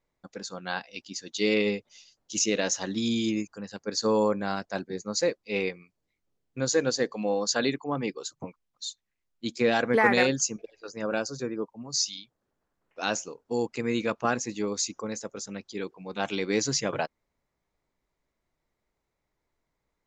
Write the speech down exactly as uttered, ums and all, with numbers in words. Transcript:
una persona X o Y, quisiera salir con esa persona, tal vez, no sé, em, no sé, no sé, como salir como amigos, supongamos, y quedarme con Claro. él sin besos ni abrazos, yo digo como sí, hazlo. O que me diga, parce, yo sí con esta persona quiero como darle besos y abrazos.